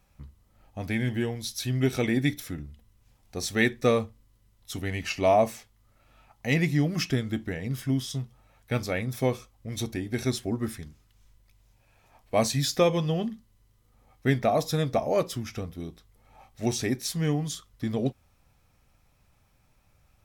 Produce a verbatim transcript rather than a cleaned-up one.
an denen wir uns ziemlich erledigt fühlen. Das Wetter, zu wenig Schlaf, einige Umstände beeinflussen ganz einfach unser tägliches Wohlbefinden. Was ist aber nun, wenn das zu einem Dauerzustand wird? Wo setzen wir uns die Not?